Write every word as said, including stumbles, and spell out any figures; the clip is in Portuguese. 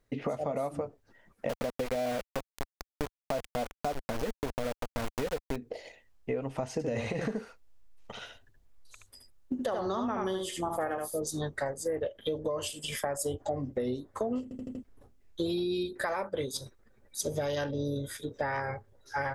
tipo, a farofa é pra pegar... Sabe fazer? Farofa caseira? Eu não faço ideia. Então, normalmente uma farofazinha caseira eu gosto de fazer com bacon e calabresa. Você vai ali fritar a